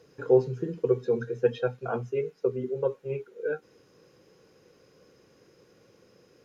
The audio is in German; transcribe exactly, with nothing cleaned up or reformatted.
großen Filmproduktionsgesellschaften ansehen sowie unabhängige